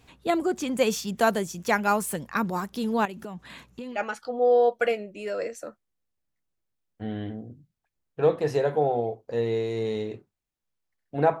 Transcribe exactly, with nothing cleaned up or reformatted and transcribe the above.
Era más como prendido eso. Mm, creo que sí era como eh, una